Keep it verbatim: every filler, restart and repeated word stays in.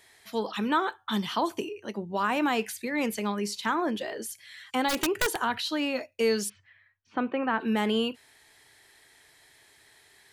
well, I'm not unhealthy. Like, why am I experiencing all these challenges? And I think this actually is something that many